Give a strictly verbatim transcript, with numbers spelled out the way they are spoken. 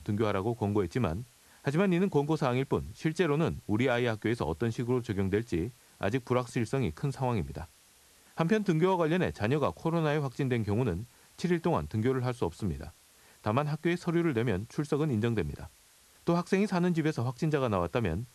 등교하라고 권고했지만 하지만 이는 권고사항일 뿐 실제로는 우리 아이 학교에서 어떤 식으로 적용될지 아직 불확실성이 큰 상황입니다. 한편 등교와 관련해 자녀가 코로나에 확진된 경우는 칠 일 동안 등교를 할 수 없습니다. 다만 학교에 서류를 내면 출석은 인정됩니다. 또 학생이 사는 집에서 확진자가 나왔다면